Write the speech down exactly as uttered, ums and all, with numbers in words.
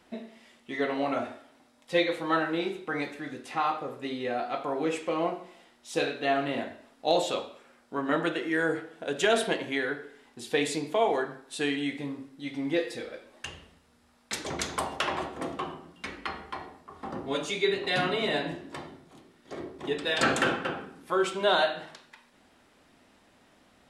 You're going to want to take it from underneath, bring it through the top of the uh, upper wishbone, set it down in. Also, remember that your adjustment here is facing forward so you can, you can get to it. Once you get it down in, get that first nut